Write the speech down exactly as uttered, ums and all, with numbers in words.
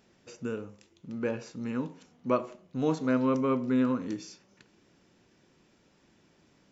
the best meal but most memorable meal is